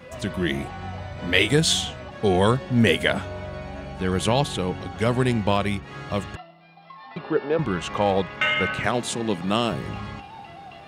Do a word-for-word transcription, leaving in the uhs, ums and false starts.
degree, Magus or Mega. There is also a governing body of secret members called the Council of Nine.